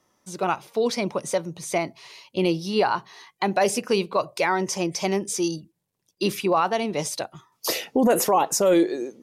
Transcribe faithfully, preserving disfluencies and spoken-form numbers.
has gone up fourteen point seven percent in a year, and basically you've got guaranteed tenancy if you are that investor. Well, that's right. So